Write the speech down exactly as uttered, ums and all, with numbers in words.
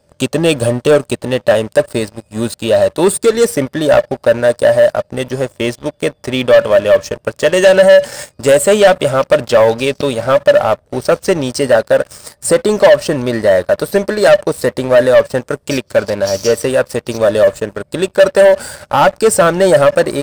कितने घंटे और कितने टाइम तक फेसबुक यूज़ किया है। तो उसके लिए सिंपली आपको करना क्या है, अपने जो है फेसबुक के थ्री डॉट वाले ऑप्शन पर चले जाना है। जैसे ही आप यहाँ पर जाओगे तो यहाँ पर आपको सबसे नीचे जाकर सेटिंग का ऑप्शन मिल जाएगा। तो सिंपली आपको सेटिंग वाले ऑप्शन पर क्लिक कर देना है। जैसे ही आप सेटिंग वाले ऑप्शन पर क्लिक करते हो आपके सामने यहाँ पर एक